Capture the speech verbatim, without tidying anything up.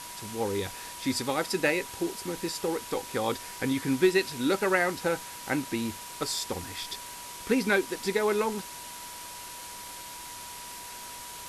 to warrior. She survives today at Portsmouth Historic Dockyard, and you can visit, look around her, and be astonished. Please note that to go along